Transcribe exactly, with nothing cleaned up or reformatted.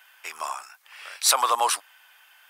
Amon. Right. Some of the most